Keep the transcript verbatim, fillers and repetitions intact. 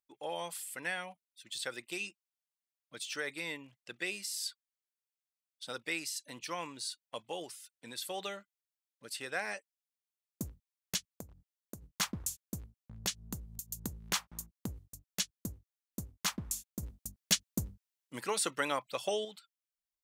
off for now. So we just have the gate. Let's drag in the bass. So now the bass and drums are both in this folder. Let's hear that. And we can also bring up the hold.